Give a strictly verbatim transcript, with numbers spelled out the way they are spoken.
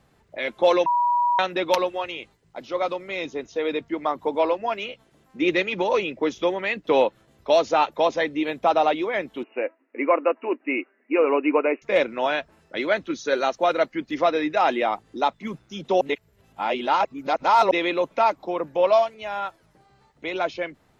eh, Colo grande Colo Muani ha giocato un mese, non si vede più manco Colo Muani. Ditemi voi in questo momento cosa, cosa è diventata la Juventus. Ricordo a tutti, io ve lo dico da esterno, eh, la Juventus è la squadra più tifata d'Italia, la più titolare ai lati da Dalo, deve lottare con Bologna per la Champions